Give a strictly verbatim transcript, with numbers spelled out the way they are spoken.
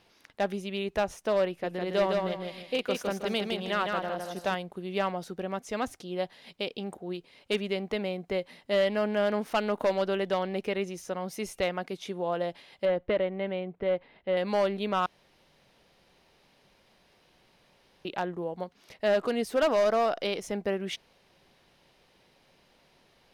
La visibilità storica delle donne è costantemente minata dalla società in cui viviamo a supremazia maschile e in cui evidentemente eh, non, non fanno comodo le donne che resistono a un sistema che ci vuole eh, perennemente eh, mogli ma all'uomo. Eh, con il suo lavoro è sempre riuscito